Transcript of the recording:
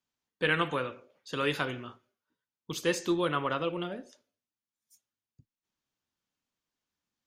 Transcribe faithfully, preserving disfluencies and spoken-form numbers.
Pero no puedo, se lo dije a Vilma. ¿Usted estuvo enamorado alguna vez?